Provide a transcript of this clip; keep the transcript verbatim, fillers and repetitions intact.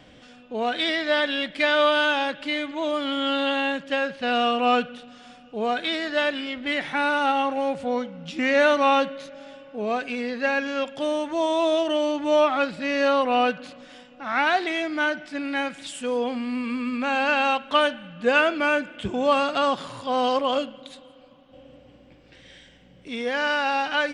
وإذا الكواكب انتثرت وإذا البحار فجرت وإذا القبور بعثرت علمت نفس ما قدمت وأخرت. يا